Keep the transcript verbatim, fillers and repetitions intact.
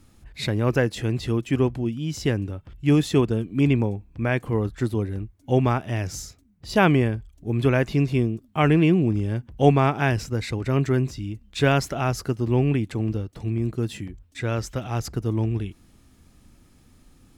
闪耀在全球俱乐部一线的优秀的 Minimal Micro 制作人 Omar S。 下面我们就来听听二零零五年 Omar S 的首张专辑 Just Ask the Lonely 中的同名歌曲 Just Ask the Lonely。